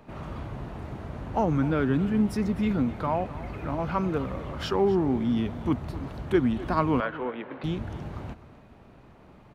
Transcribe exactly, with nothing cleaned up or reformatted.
澳门的人均 G D P 很高，然后他们的收入也不对比大陆来说也不低。